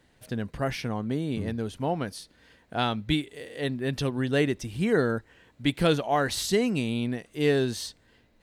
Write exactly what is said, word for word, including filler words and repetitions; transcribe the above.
an impression on me mm-hmm. in those moments, um, be and, and to relate it to here, because our singing is